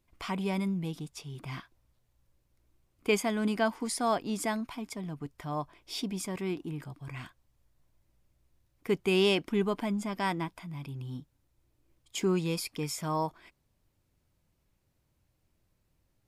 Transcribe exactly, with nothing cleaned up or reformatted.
발휘하는 매개체이다. 데살로니가 후서 이 장 팔 절로부터 십이 절을 읽어보라. 그때에 불법한 자가 나타나리니 주 예수께서